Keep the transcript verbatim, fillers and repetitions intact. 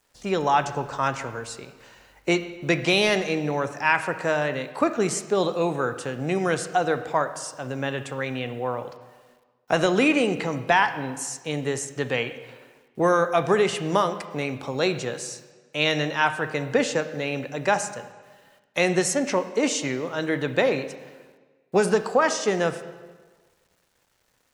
theological controversy. It began in North Africa and it quickly spilled over to numerous other parts of the Mediterranean world. Uh, the leading combatants in this debate were a British monk named Pelagius and an African bishop named Augustine. And the central issue under debate was the question of